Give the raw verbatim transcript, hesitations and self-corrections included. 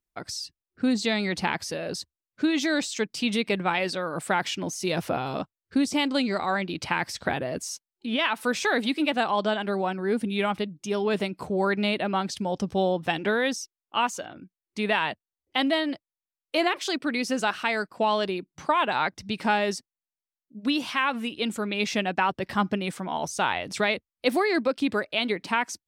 Who's doing your taxes? Who's your strategic advisor or fractional C F O? Who's handling your R and D tax credits? Yeah, for sure. If you can get that all done under one roof and you don't have to deal with and coordinate amongst multiple vendors, awesome. Do that. And then it actually produces a higher quality product because we have the information about the company from all sides, right? If we're your bookkeeper and your tax